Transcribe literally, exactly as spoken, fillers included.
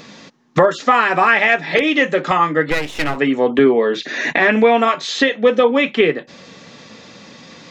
Verse five, I have hated the congregation of evildoers, and will not sit with the wicked.